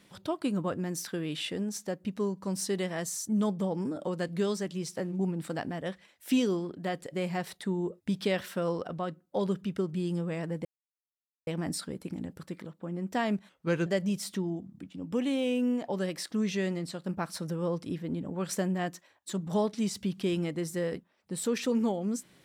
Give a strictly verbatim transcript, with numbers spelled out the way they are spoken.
We're talking about menstruations that people consider as not done, or that girls at least, and women for that matter, feel that they have to be careful about other people being aware that they're menstruating at a particular point in time. Whether that leads to, you know, bullying, other exclusion in certain parts of the world, even, you know, worse than that. So broadly speaking, it is the, the social norms